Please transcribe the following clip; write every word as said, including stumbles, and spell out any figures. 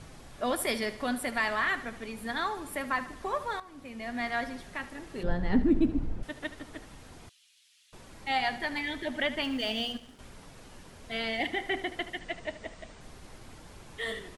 Ou seja, quando você vai lá pra prisão, você vai pro povão, entendeu? É melhor a gente ficar tranquila, né? É, eu também não tô pretendendo. É.